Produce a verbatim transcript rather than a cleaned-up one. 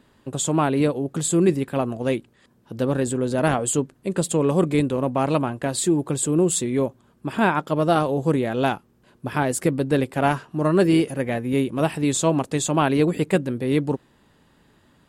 soomaaliya uu kalsoonidii kala noqday. haddaba ra-iisul wasaaraha cusub inkastoo la horgeyn doono baarlamaanka si uu kalsooni u siiyo maxaa caqabada ah oo hor yaalla maxaa iska bedeli karaa muranadii ragaadiyey madaxdii soo martay soomaaliya wixii ka dambeeyey